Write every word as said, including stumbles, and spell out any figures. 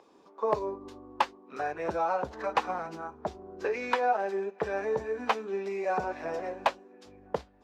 हो मैंने रात का खाना तैयार कर लिया है।